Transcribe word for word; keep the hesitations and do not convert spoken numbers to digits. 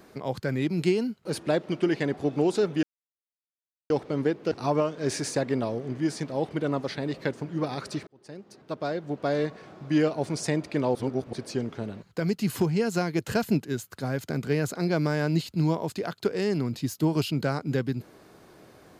auch daneben gehen? Es bleibt natürlich eine Prognose, wie auch beim Wetter, aber es ist sehr genau. Und wir sind auch mit einer Wahrscheinlichkeit von über achtzig Prozent dabei, wobei wir auf den Cent genau so prognostizieren können. Damit die Vorhersage treffend ist, greift Andreas Angermeier nicht nur auf die aktuellen und historischen Daten der Bin